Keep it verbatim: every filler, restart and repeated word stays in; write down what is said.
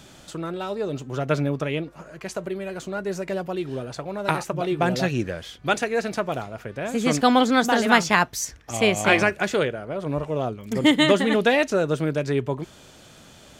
sonant l'àudio, doncs vosaltres aneu traient aquesta primera que ha sonat és d'aquella pel·lícula, la segona d'aquesta ah, pel·lícula. Van seguides. Van seguides sense parar, de fet. Eh? Sí, sí, Són... és com els nostres vale, mashups. Oh. Sí, sí. Ah, exacte, això era, veus? No recordava el nom. Doncs dos minutets, dos minutets i poc...